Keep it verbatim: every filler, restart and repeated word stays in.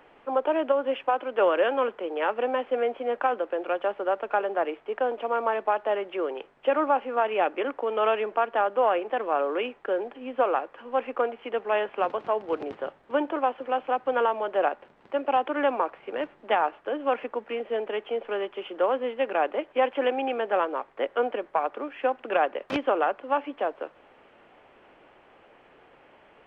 Următoarele douăzeci și patru de ore, în Oltenia, vremea se menține caldă pentru această dată calendaristică în cea mai mare parte a regiunii. Cerul va fi variabil, cu norări în partea a doua a intervalului, când, izolat, vor fi condiții de ploaie slabă sau burniță. Vântul va sufla slab până la moderat. Temperaturile maxime de astăzi vor fi cuprinse între cincisprezece și douăzeci de grade, iar cele minime de la noapte între patru și opt grade. Izolat va fi ceață.